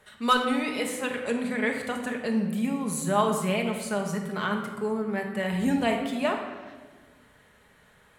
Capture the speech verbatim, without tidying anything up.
Maar nu is er een gerucht dat er een deal zou zijn of zou zitten aan te komen met uh, Hyundai Kia.